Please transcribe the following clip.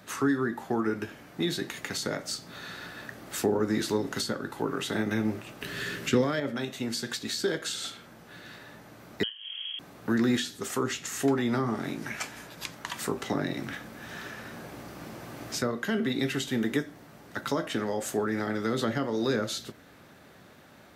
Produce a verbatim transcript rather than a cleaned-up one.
pre-recorded music cassettes for these little cassette recorders. And in July of nineteen sixty-six, it released the first forty-nine for playing. So it'd kind of be interesting to get a collection of all forty-nine of those. I have a list.